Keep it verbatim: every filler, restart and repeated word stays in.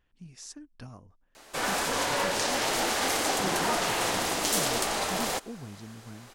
He is so dull. He's always in the way.